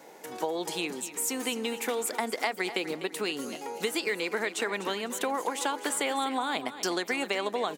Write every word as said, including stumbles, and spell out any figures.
Bold hues, soothing neutrals, and everything in between. Visit your neighborhood Sherwin-Williams store or shop the sale online. Delivery available on